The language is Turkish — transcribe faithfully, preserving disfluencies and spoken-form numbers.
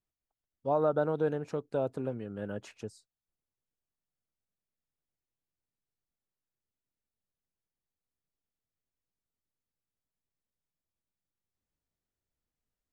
Valla ben o dönemi çok da hatırlamıyorum yani açıkçası.